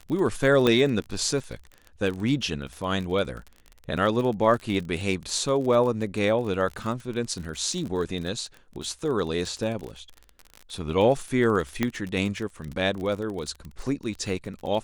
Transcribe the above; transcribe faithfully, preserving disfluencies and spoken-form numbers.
We were fairly in the Pacific, that region of fine weather, and our little barkie had behaved so well in the gale that our confidence in her seaworthiness was thoroughly established, so that all fear of future danger from bad weather was completely taken off